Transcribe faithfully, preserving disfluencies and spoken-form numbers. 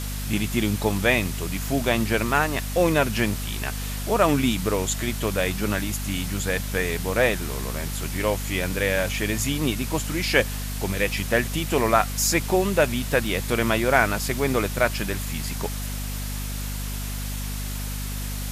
di ritiro in convento, di fuga in Germania o in Argentina. Ora un libro scritto dai giornalisti Giuseppe Borello, Lorenzo Giroffi e Andrea Ceresini ricostruisce, come recita il titolo, la seconda vita di Ettore Majorana, seguendo le tracce del fisico